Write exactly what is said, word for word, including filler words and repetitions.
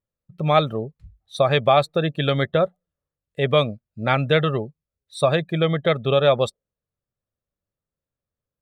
ମାଲରୁ ଶହେ ବାସ୍ତରି କିଲୋମିଟର ଏବଂ ନାନ୍ଦେଡ଼ରୁ ଶହେ କିଲୋମିଟର ଦୂରରେ ଅବସ୍ଥିତ।